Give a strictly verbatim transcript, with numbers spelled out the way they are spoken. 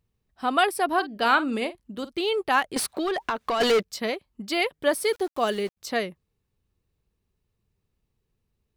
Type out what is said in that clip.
हमरसभक गाममे दू तीनटा इस्कूल आ कॉलेज छै जे प्रसिद्ध कॉलेज छै।